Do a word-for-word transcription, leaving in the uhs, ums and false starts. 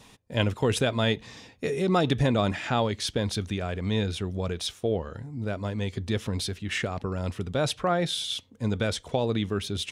And of course, that might it might depend on how expensive the item is or what it's for. That might make a difference if you shop around for the best price and the best quality versus